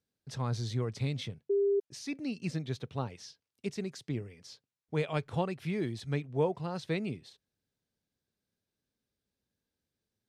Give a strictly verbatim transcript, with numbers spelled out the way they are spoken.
entices your attention. Sydney isn't just a place, it's an experience where iconic views meet world-class venues.